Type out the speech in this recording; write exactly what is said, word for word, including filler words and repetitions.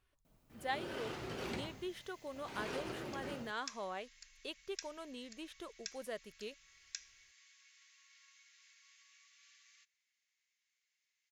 যাইহোক, নির্দিষ্ট কোনো আদমশুমারি না হওয়ায় একটি কোনো নির্দিষ্ট উপজাতিকে